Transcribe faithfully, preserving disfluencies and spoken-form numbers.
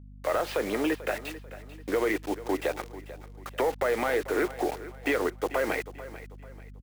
Пора самим летать, говорит утята. Кто поймает рыбку, первый, кто поймает.